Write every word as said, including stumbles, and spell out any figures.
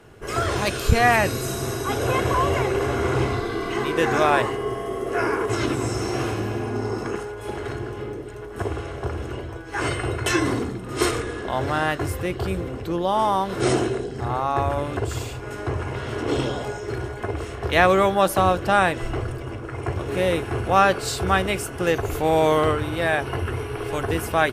I can't. I can't hold it. Neither do I. Oh man, it's taking too long. Ouch. Yeah, we're almost out of time. Okay, watch my next clip for, yeah, for this fight.